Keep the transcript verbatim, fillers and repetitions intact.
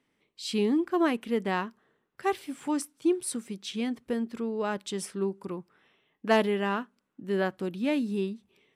și încă mai credea că ar fi fost timp suficient pentru acest lucru, dar era de datoria ei